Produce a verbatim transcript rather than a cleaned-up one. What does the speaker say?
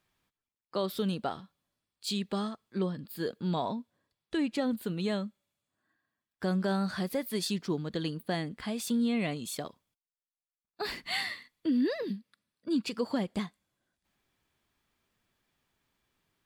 告诉你吧，鸡巴、卵子、毛，对仗怎么样？刚刚还在仔细琢磨的林范开心嫣然一笑。嗯，你这个坏蛋。